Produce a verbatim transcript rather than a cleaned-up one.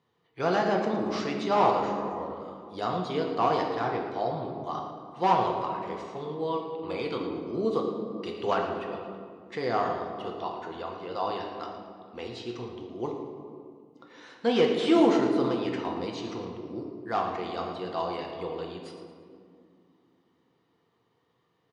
原来在中午睡觉的时候呢，杨洁导演家这保姆啊，忘了把这蜂窝煤的炉子给端出去了，这样呢，就导致杨洁导演呢煤气中毒了。那也就是这么一场煤气中毒，让这杨洁导演有了一次